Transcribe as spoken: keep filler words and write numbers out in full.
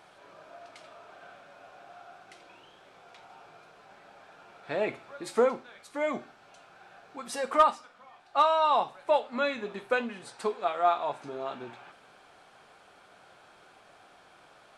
Haig, it's through, it's through. Whips it across. Oh, fuck me, the defender just took that right off me, that did.